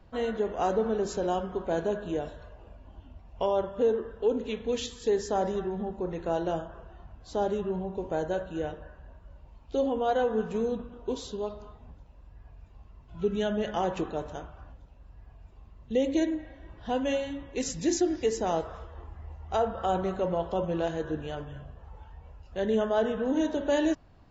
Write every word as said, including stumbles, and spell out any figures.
ने जब आदम अलैहिस्सलाम को पैदा किया और फिर उनकी पुश्त से सारी रूहों को निकाला, सारी रूहों को पैदा किया, तो हमारा वजूद उस वक्त दुनिया में आ चुका था। लेकिन हमें इस जिस्म के साथ अब आने का मौका मिला है दुनिया में, यानी हमारी रूहें तो पहले